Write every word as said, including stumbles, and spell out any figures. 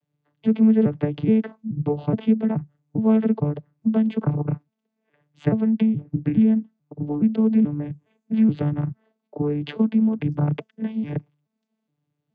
जो कि मुझे लगता है कि एक बहुत ही बड़ा वर्ल्ड रिकॉर्ड बन चुका होगा। सेवेंटी बिलियन वो भी दो दिनों में व्यूज आना कोई छोटी मोटी बात नहीं है।